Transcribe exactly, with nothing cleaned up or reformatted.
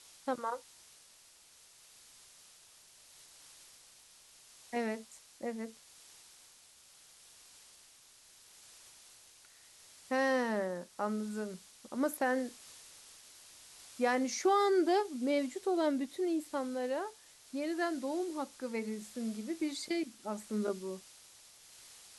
Tamam. Evet. Evet. He, anladım. Ama sen yani şu anda mevcut olan bütün insanlara yeniden doğum hakkı verilsin gibi bir şey aslında bu.